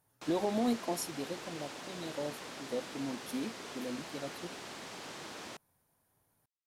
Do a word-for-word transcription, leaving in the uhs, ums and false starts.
Le roman est considéré comme la première œuvre ouverte au mots gays de la littérature.